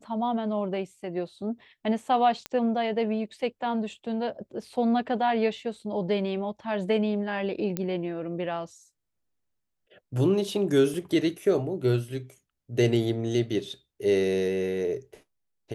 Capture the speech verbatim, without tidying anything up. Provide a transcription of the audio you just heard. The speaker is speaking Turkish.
tamamen orada hissediyorsun. Hani savaştığında ya da bir yüksekten düştüğünde sonuna kadar yaşıyorsun o deneyimi. O tarz deneyimlerle ilgileniyorum biraz. Bunun için gözlük gerekiyor mu? Gözlük deneyimli bir eee,